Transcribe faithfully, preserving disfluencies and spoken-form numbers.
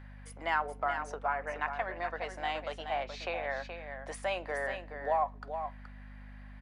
now a burn survivor, and I can't remember his name, but he had Cher, the singer, walk.